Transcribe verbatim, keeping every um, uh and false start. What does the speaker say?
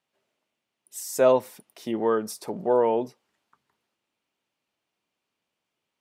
self keywords to world.